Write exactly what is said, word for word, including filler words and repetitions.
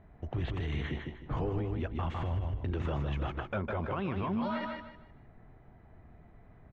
Ook weer tegen. Gooi je afval in de vuilnisbak. Een campagne van...